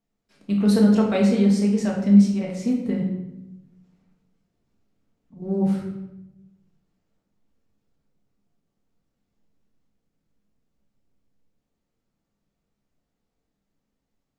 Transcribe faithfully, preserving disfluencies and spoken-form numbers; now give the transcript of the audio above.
Incluso en otros países yo sé que esa cuestión ni siquiera existe. Uf,